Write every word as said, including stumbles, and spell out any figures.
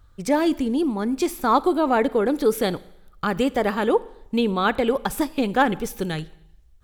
నిజాయితీని మంచి సాకుగా వాడుకోవడం చూశాను. అదే తరహాలో నీ మాటలు అసహ్యంగా అనిపిస్తున్నాయి.